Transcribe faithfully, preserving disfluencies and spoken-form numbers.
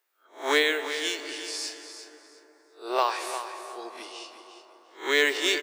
Where He is, life will be. Where He